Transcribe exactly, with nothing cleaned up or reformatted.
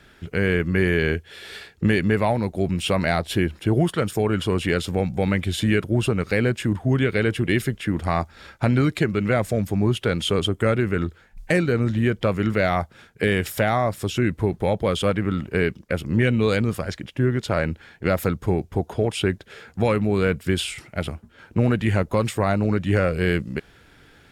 øh, med, med, med Wagner-gruppen, som er til, til Ruslands fordel, så at sige, altså hvor, hvor man kan sige, at russerne relativt hurtigt og relativt effektivt har, har nedkæmpet enhver form for modstand, så, så gør det vel alt andet lige, at der vil være øh, færre forsøg på, på oprør, så er det vel øh, altså mere end noget andet faktisk et styrketegn, i hvert fald på, på kort sigt. Hvorimod at hvis altså, nogle af de her gunsfire, nogle af de her øh,